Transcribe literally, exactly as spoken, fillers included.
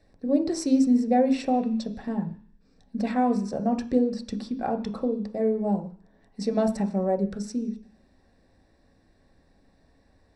The winter season is very short in Japan, and the houses are not built to keep out the cold very well, as you must have already perceived.